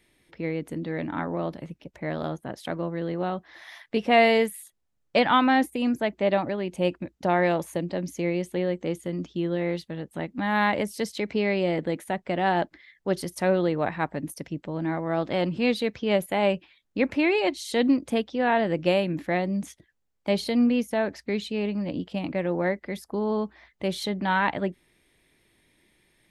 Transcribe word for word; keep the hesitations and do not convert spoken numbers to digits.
periods endure in our world. I think it parallels that struggle really well, because it almost seems like they don't really take Dariel's symptoms seriously. Like they send healers, but it's like, nah, it's just your period. Like, suck it up, which is totally what happens to people in our world. And here's your P S A. Your period shouldn't take you out of the game, friends. They shouldn't be so excruciating that you can't go to work or school. They should not. Like,